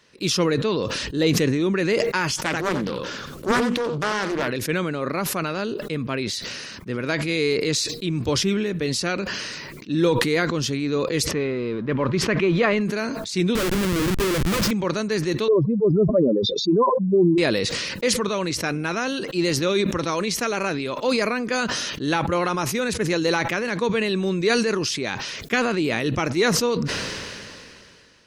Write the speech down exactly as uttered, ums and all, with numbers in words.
Y sobre todo, la incertidumbre de ¿hasta cuándo? ¿Cuánto va a durar el fenómeno Rafa Nadal en París? De verdad que es imposible pensar lo que ha conseguido este deportista, que ya entra, sin duda, en uno de los más importantes de todos los tiempos, no españoles, sino mundiales. Es protagonista Nadal y desde hoy protagonista la radio. Hoy arranca la programación especial de la cadena COPE en el Mundial de Rusia. Cada día el partidazo...